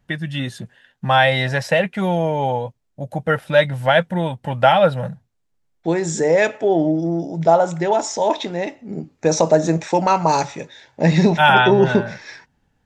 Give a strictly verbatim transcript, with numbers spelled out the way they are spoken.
respeito disso. Mas é sério que o, o Cooper Flag vai pro, pro Dallas, mano? Pois é, pô, o, o Dallas deu a sorte, né? O pessoal tá dizendo que foi uma máfia. Aí o, Ah, o, mano.